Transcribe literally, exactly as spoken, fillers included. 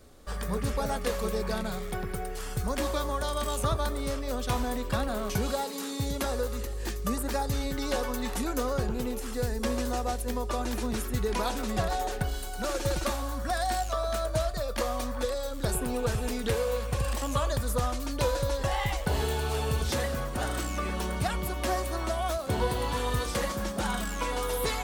Modupa la teco de Ghana. Modupa mora baba saba mi emi osh Americana. Sugarly melody, musically in the heavenly. You know a minute to joy, a minute about him or calling for his the bad me. No they complain, oh no they complain. Blessing you every day, from Sunday to Sunday.